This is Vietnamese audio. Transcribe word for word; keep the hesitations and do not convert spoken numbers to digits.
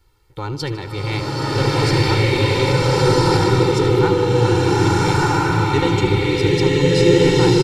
Toán giành lại vỉa hè cần có giải pháp giải pháp đến đây chủ sở giao thông xin nhắc lại